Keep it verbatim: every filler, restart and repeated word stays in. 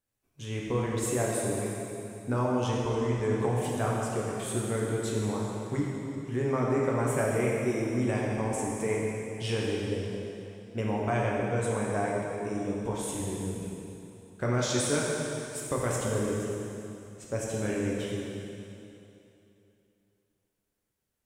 J'ai pas réussi à le sauver. Non, j'ai pas eu de confidence qui aurait pu soulever un doute chez moi. Oui, je lui ai demandé comment ça allait et oui, la réponse était « je vais bien ». Mais mon père avait besoin d'aide et il n'a pas su le dire. Comment je sais ça? C'est pas parce qu'il me l'a dit, c'est parce qu'il me l'a écrit.